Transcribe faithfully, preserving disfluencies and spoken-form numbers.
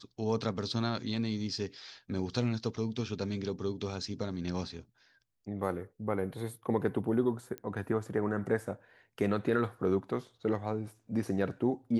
u otra persona viene y dice, me gustaron estos productos, yo también quiero productos así para mi negocio. Vale, vale. Entonces, como que tu público obje- objetivo sería una empresa que no tiene los productos, se los vas a dis- diseñar tú y